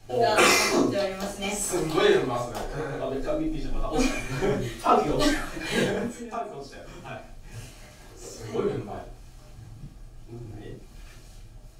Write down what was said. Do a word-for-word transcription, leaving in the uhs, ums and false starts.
が残っておりますね。すんごい読みますね。あ、めっちゃびっくりした。また落ちた。タンクが落ちた。タンクが落ちたよ。はい。すごい読みます。